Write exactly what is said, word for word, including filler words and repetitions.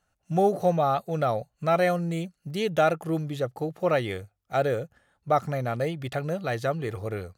मौघमआ उनाव नारायणनि दि dark room बिजाबखौ फरायो आरो बाखनायनानै बिथांनो लाइजाम लिरहरो।